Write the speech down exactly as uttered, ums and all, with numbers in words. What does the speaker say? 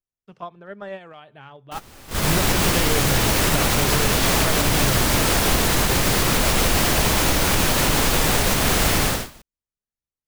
Department. They're in my ear right now. That